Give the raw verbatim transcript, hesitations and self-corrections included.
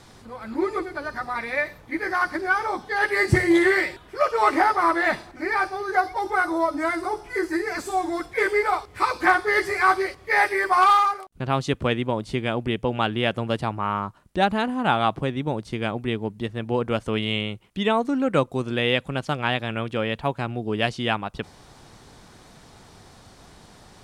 no anuno me kaya kamare ida ga khanya lo ke din sin yi lo do the ba be ne ya three ya pok pa ko amyan song pit si yi aso ko tin pi lo thak khan pi sin a phit ke din ba lo two thousand eightဖွဲ့စည်းပုံအခြေခံဥပဒေပုံမှန်four thirty-sixမှာပြဋ္ဌာန်းထားတာကဖွဲ့စည်းပုံအခြေခံဥပဒေကိုပြင်ဆင်ဖို့အတွက်ဆိုရင်ပြည်ထောင်စုလွှတ်တော်ကိုယ်စားလှယ်ရဲ့eighty-fiveရာခိုင်နှုန်းကျော်ရဲ့ထောက်ခံမှုကိုရရှိရမှာဖြစ်